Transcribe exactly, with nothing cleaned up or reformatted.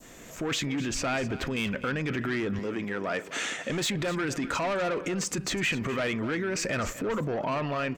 forcing you to decide between earning a degree and living your life. M S U Denver is the Colorado institution providing rigorous and affordable online